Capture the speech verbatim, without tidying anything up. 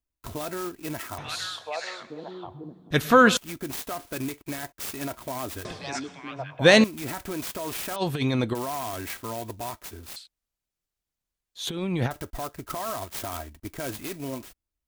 Clutter in a house. At first, you can stuff the knickknacks in a closet. Then you have to install shelving in the garage for all the boxes. Soon you have to park the car outside because it won't